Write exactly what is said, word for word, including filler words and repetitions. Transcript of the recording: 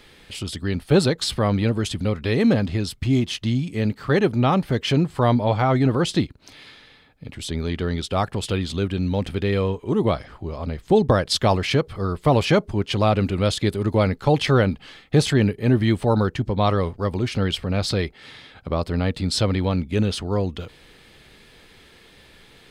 Bachelor's degree in physics from the University of Notre Dame and his P H D in creative nonfiction from Ohio University. Interestingly, during his doctoral studies, lived in Montevideo, Uruguay, on a Fulbright scholarship or fellowship, which allowed him to investigate the Uruguayan culture and history and interview former Tupamaro revolutionaries for an essay about their nineteen seventy-one Guinness World